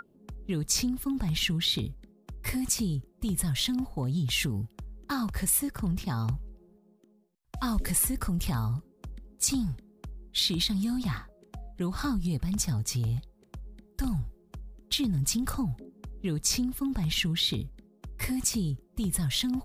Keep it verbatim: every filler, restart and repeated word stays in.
如清风般舒适，科技缔造生活艺术。奥克斯空调，奥克斯空调，静，时尚优雅，如皓月般皎洁；动，智能金控，如清风般舒适，科技缔造生活。